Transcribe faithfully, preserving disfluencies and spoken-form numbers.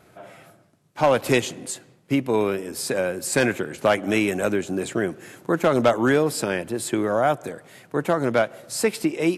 politicians, people, uh, senators like me and others in this room. We're talking about real scientists who are out there. We're talking about sixty-eight